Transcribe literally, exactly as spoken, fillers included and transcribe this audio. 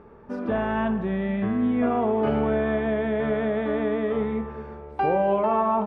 stand in your way. For our